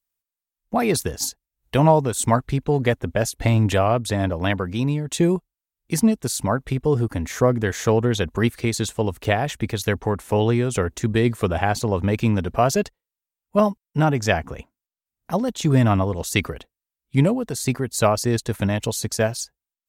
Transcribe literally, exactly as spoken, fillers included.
Why is this? Don't all the smart people get the best paying jobs and a Lamborghini or two? Isn't it the smart people who can shrug their shoulders at briefcases full of cash because their portfolios are too big for the hassle of making the deposit? Well, not exactly. I'll let you in on a little secret. You know what the secret sauce is to financial success?